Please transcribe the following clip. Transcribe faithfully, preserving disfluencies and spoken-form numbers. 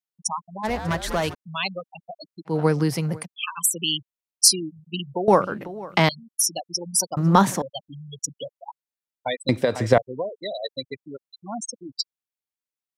talk about it, much like my book, I felt like people were losing the capacity to be bored. And so that was almost like a muscle that we needed to get back. I think that's exactly right. Yeah, I think if you're constantly